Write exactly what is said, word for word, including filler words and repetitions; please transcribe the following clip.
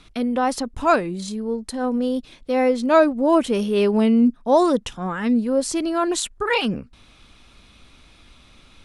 And I suppose you will tell me there is no water here when all the time you are sitting on a spring.